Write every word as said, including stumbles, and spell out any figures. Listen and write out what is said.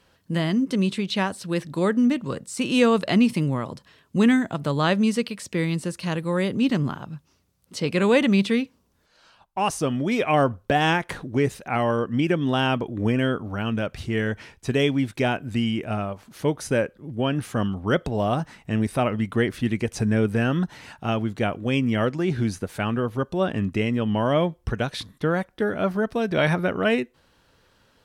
Then, Dimitri chats with Gordon Midwood, C E O of Anything World, winner of the Live Music Experiences category at Meet 'em Lab. Take it away, Dimitri. Awesome. We are back with our Meet 'em Lab winner roundup here. Today we've got the uh, folks that won from Ripla, and we thought it would be great for you to get to know them. Uh, we've got Wayne Yardley, who's the founder of Ripla, and Daniel Morrow, production director of Ripla. Do I have that right?